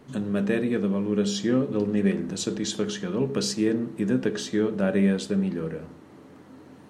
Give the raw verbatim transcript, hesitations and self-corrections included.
en matèria de valoració del nivell de satisfacció del pacient i detecció d'àrees de millora.